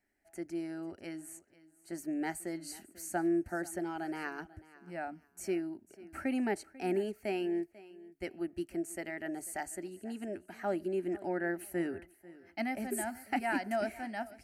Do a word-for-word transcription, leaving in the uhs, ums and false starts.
to do is just message some person on an app yeah. to pretty much anything that would be considered a necessity. You can even, hell, you can even order food. And if it's enough, yeah, no, if enough